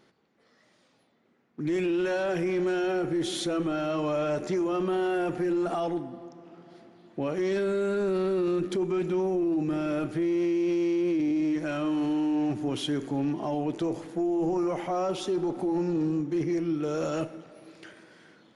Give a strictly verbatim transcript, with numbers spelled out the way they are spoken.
لله ما في السماوات وما في الأرض وإن تبدوا ما في أنفسكم أو تخفوه يحاسبكم به الله